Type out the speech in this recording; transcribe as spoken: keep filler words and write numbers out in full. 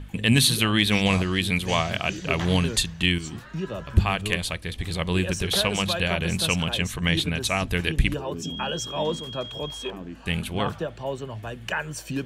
And this is the reason, one of the reasons why I, I wanted to do a podcast like this, because I believe that there's so much data and so much information that's out there that people things work.